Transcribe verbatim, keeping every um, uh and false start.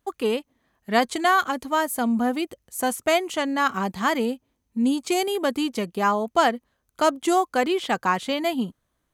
કે રચના અથવા સંભવિત સસ્પેન્શનના આધારે નીચેની બધી જગ્યાઓ પર કબજો કરી શકાશે નહીં.